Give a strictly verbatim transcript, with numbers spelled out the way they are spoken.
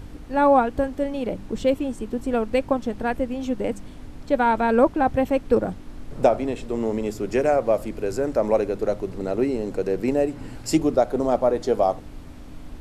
La o altă întâlnire cu șefii instituțiilor deconcentrate din județ, ce va avea loc la prefectură. Da, vine și domnul ministru Gerea, va fi prezent, am luat legătura cu dumnealui încă de vineri. Sigur, dacă nu mai apare ceva